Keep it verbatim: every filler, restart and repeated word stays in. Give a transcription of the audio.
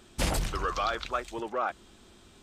The revived flight will arrive.